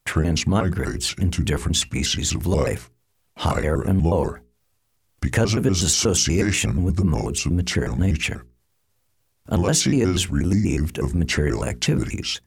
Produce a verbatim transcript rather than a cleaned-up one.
transmigrates into different species of life, higher and lower, because of his association with the modes of material nature. Unless he is relieved of material activities,